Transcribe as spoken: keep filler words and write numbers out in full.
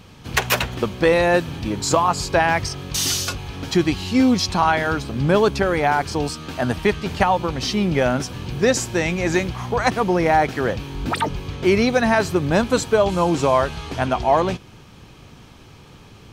the bed, the exhaust stacks, to the huge tires, the military axles, and the fifty caliber machine guns, this thing is incredibly accurate. It even has the Memphis Belle nose art and the Arlington